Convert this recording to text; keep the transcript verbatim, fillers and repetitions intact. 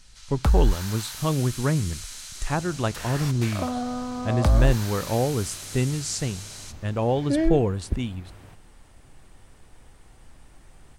For Colum was hung with raiment, tattered like autumn leaves, and his men were all as thin as saints, and all as poor as thieves.